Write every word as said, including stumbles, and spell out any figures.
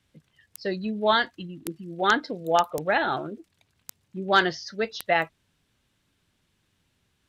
So you want, if you want to walk around, you want to switch back